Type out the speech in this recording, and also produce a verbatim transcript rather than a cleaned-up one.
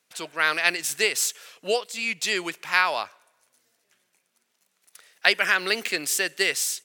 ground, and it's this: what do you do with power? Abraham Lincoln said this: